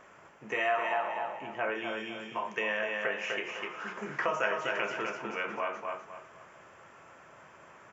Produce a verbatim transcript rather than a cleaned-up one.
there or inherently not there friendship because I actually transfer school very fast.